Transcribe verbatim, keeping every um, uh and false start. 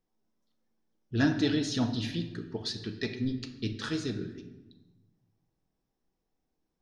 L'intérêt scientifique pour cette technique est très élevé.